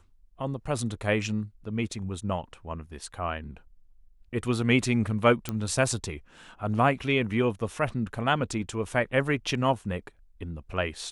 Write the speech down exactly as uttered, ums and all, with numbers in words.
On the present occasion, the meeting was not one of this kind. It was a meeting convoked of necessity, unlikely in view of the threatened calamity to affect every chinovnik in the place.